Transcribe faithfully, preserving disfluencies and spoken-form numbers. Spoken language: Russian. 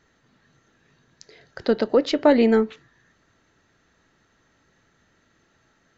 кто такой чиполлино